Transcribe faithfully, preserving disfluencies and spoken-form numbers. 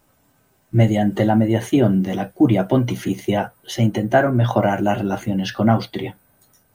Mediante la mediación de la Curia Pontificia se intentaron mejorar las relaciones con Austria.